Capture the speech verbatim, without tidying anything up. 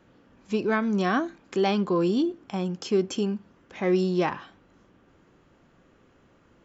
Vikram Nair Glen Goei and Quentin Pereira